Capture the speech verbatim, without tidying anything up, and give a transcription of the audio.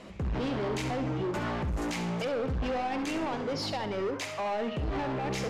We will help you. If you are new on this channel or you have not subscribed